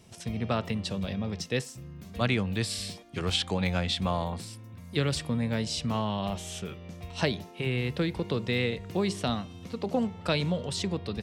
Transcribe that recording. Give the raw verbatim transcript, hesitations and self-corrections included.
すぎるバー店長の山口です。マリオンです。よろしくお願いします。よろしくお願いします。はい、えー、ということでおいさん、ちょっと今回もお仕事で